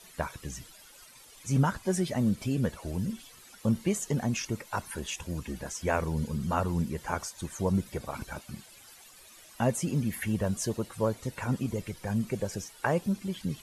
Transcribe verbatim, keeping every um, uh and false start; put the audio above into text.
dachte sie. Sie machte sich einen Tee mit Honig und biss in ein Stück Apfelstrudel, das Jarun und Marun ihr tags zuvor mitgebracht hatten. Als sie in die Federn zurück wollte, kam ihr der Gedanke, dass es eigentlich nicht